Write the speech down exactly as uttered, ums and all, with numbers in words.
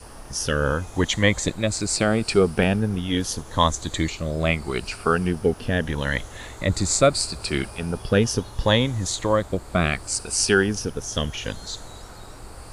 sir, which makes it necessary to abandon the use of constitutional language for a new vocabulary, and to substitute in the place of plain historical facts a series of assumptions.